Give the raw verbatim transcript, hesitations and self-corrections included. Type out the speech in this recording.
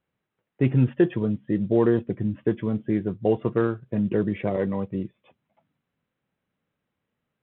The constituency borders the constituencies of Bolsover and Derbyshire North East.